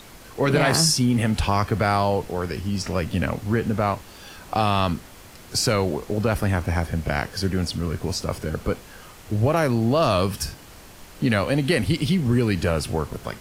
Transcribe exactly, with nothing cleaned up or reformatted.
or that yeah. I've seen him talk about, or that he's like, you know, written about. Um, so we'll definitely have to have him back because they're doing some really cool stuff there. But what I loved, you know, and again, he, he really does work with like